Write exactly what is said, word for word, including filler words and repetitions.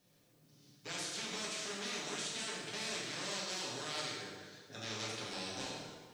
That's too much for me. We're scared and panicked. You're all alone. We're out of here. And they left him all alone.